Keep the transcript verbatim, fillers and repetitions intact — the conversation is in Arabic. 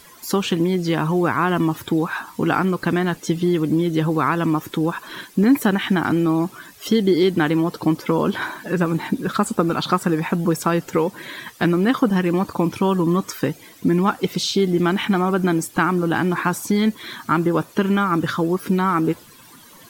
السوشيال ميديا هو عالم مفتوح، ولأنه كمان التي في والميديا هو عالم مفتوح، ننسى نحن أنه في بإيدنا ريموت كنترول، إذا من خاصة من الأشخاص اللي بيحبوا يسيطروا، أنه بناخد هالريموت كنترول وبنطفي، بنوقف الشيء اللي ما نحن ما بدنا نستعمله لأنه حاسين عم بيوترنا، عم بيخوفنا، عم بي